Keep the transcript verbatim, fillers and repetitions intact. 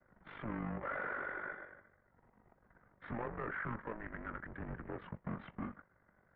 So, so I'm not sure if I'm even going to continue to mess with this, but